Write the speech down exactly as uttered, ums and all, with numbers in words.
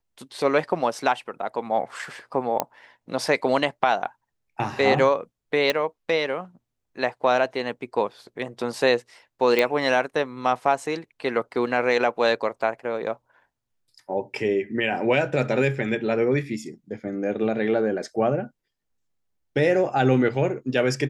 tú- solo es como slash, ¿verdad? Como, como, no sé, como una espada. Ajá. Pero, pero, pero, la escuadra tiene picos. Entonces, podría apuñalarte más fácil que lo que una regla puede cortar, creo yo. Ok, mira, voy a tratar de defender, la veo difícil, defender la regla de la escuadra, pero a lo mejor, ya ves que